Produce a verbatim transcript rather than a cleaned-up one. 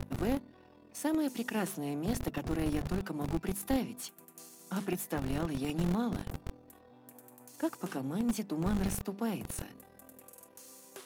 Вы – самое прекрасное место, которое я только могу представить. А представляла я немало. Как по команде туман расступается.